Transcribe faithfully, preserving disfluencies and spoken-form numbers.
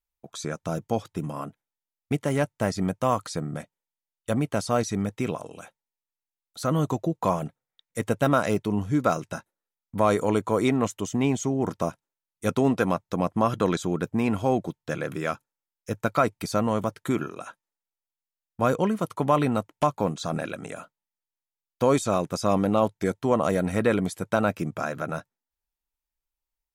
tai pohtimaan, mitä jättäisimme taaksemme ja mitä saisimme tilalle. Sanoiko kukaan, että tämä ei tunnu hyvältä, vai oliko innostus niin suurta ja tuntemattomat mahdollisuudet niin houkuttelevia, että kaikki sanoivat kyllä? Vai olivatko valinnat pakon sanelemia? Toisaalta saamme nauttia tuon ajan hedelmistä tänäkin päivänä,